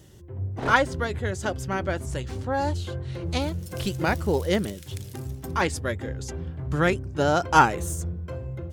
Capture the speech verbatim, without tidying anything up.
Icebreakers helps my breath stay fresh and keep my cool image. Icebreakers, break the ice.